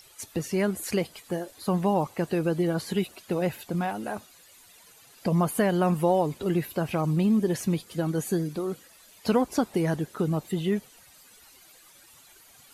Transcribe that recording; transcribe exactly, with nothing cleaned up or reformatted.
speciellt släkte som vakat över deras rykte och eftermäle. De har sällan valt att lyfta fram mindre smickrande sidor, trots att det hade kunnat fördjupa